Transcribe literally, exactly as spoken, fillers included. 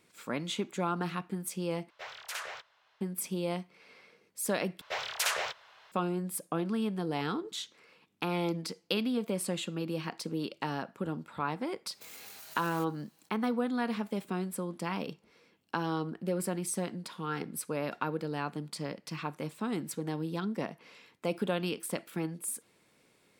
friendship drama happens here. Happens here. So again, phones only in the lounge, and any of their social media had to be uh, put on private, um, and they weren't allowed to have their phones all day. Um, there was only certain times where I would allow them to to have their phones when they were younger. They could only accept friends